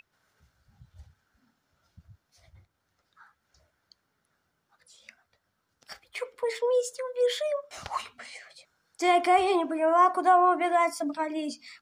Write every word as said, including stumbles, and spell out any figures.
Че, пошли вместе убежим? Ой, блядь. Так, а я не поняла, куда мы убегать собрались.